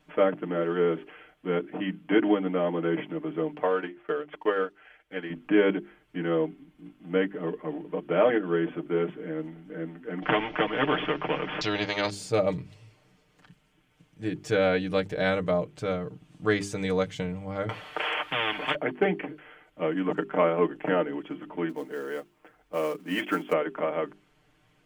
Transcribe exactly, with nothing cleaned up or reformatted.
The fact of the matter is that he did win the nomination of his own party, fair and square, and he did, you know, make a, a, a valiant race of this and, and, and come come ever so close. Is there anything else um, that uh, you'd like to add about uh, race in the election in Ohio? Um, I, I think uh, you look at Cuyahoga County, which is the Cleveland area. Uh, the eastern side of Cuyahoga